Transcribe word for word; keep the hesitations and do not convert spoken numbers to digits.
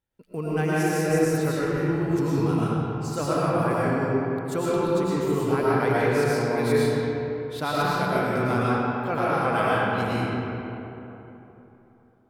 उन्नाइस सय सडसठीको जुनमा सहरमा भएको चौथो चेकोस्लोभाक शासनका विरुद्धमा कडा लडाईँ लिइयो।